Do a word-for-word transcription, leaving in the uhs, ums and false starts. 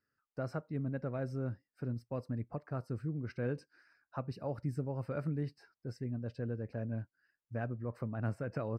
Das habt ihr mir netterweise für den Sportsmanic Podcast zur Verfügung gestellt. Habe ich auch diese Woche veröffentlicht. Deswegen an der Stelle der kleine Werbeblock von meiner Seite aus.